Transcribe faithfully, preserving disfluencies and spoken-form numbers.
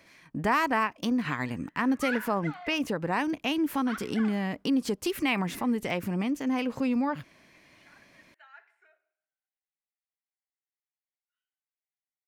Dada in Haarlem. Aan de telefoon Peter Bruin, een van de in, uh, initiatiefnemers van dit evenement. Een hele goede morgen.